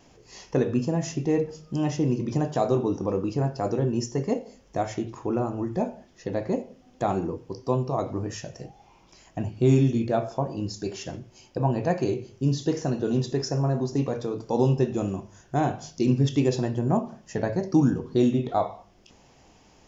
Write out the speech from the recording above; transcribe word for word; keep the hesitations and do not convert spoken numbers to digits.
তাহলে বিছানার শীটের সেই নিচে বিছানার চাদর বলতে পারো, বিছানার চাদরের নিচ থেকে তার সেই ফোলা আঙুলটা সেটাকে টানলো অত্যন্ত আগ্রহের সাথে। And held it up for inspection, এবং এটাকে ইন্সপেকশনের জন্য, ইন্সপেকশন মানে বুঝতেই পারছো তদন্তের জন্য, হ্যাঁ, যে ইনভেস্টিগেশনের জন্য সেটাকে তুললো, হেল্ড ইট আপ।